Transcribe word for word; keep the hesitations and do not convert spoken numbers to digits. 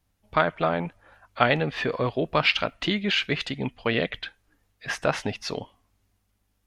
Pipeline, einem für Europa strategisch wichtigen Projekt, ist das nicht so.